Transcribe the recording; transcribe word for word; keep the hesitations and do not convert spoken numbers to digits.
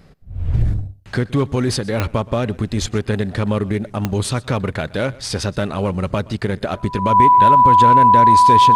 Ketua Polis Daerah Papa, Deputi Superintendent Kamarudin Ambosaka berkata, siasatan awal mendapati kereta api terbabit dalam perjalanan dari stesen